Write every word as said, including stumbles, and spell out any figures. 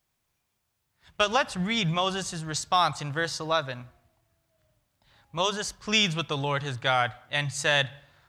But let's read Moses' response in verse eleven. Moses pleads with the Lord his God and said,